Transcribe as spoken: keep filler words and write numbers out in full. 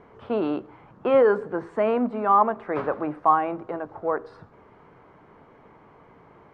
key is the same geometry that we find in a quartz